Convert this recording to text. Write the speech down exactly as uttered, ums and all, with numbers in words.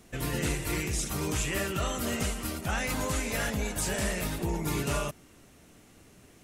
Lisku zielony, daj mój Janicek umilony.